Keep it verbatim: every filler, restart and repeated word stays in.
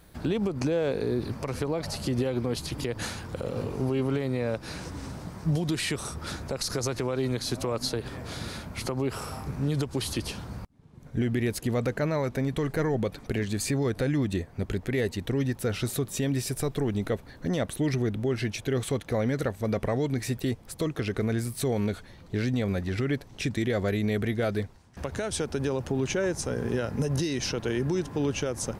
Либо для профилактики, диагностики, выявления будущих, так сказать, аварийных ситуаций, чтобы их не допустить. Люберецкий водоканал – это не только робот. Прежде всего, это люди. На предприятии трудится шестьсот семьдесят сотрудников. Они обслуживают больше четырёхсот километров водопроводных сетей, столько же канализационных. Ежедневно дежурит четыре аварийные бригады. Пока все это дело получается, я надеюсь, что это и будет получаться.